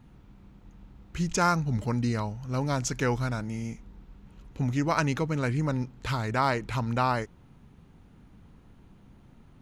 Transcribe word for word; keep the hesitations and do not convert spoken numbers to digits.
พี่จ้างผมคนเดียวแล้วงานสเกลขนาดนี้ผมคิดว่าอันนี้ก็เป็นอะไรที่มันถ่ายได้ทำได้